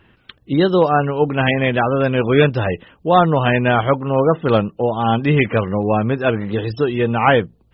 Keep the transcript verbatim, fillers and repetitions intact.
iyadoo aanu ognahay inay dhacdadani qoyan tahay waanu haynaa xog nooga filan oo aan dhihi karno waa mid argagixiso iyo nacayb